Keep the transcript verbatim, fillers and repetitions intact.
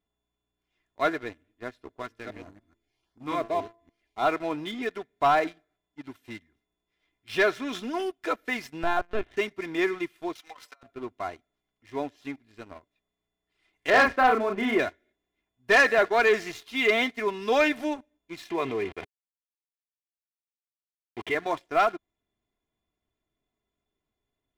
Olha bem, já estou quase terminando. Nota a harmonia do Pai e do Filho. Jesus nunca fez nada sem primeiro lhe fosse mostrado pelo Pai. João cinco, dezenove. Esta harmonia deve agora existir entre o noivo e sua noiva. Porque é mostrado